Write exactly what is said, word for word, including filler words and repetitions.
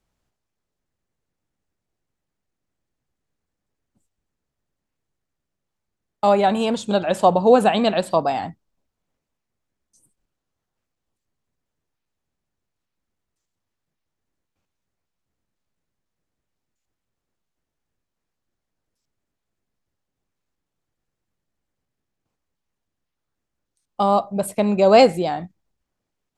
اه يعني هي مش من العصابة، هو زعيم العصابة يعني. اه بس كان جواز يعني.